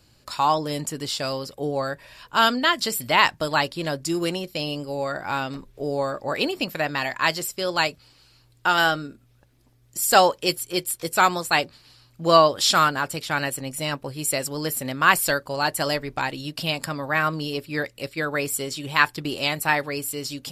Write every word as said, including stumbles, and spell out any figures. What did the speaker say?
call into the shows, or um, not just that, but like, you know, do anything or um, or or anything for that matter. I just feel like um, so it's it's it's almost like, well, Sean, I'll take Sean as an example. He says, well, listen, in my circle, I tell everybody, you can't come around me if you're if you're racist. You have to be anti-racist. You